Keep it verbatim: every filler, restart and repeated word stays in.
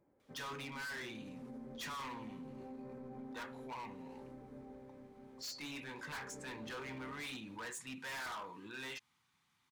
Jody Murray, Chung Dakwong, Stephen Claxton, Jody Marie, Wesley Bell, Lish